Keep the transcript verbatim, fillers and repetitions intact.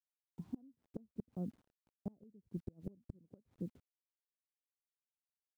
Og hans største drøm er ikke at skulle bære rundt på en rygsæk.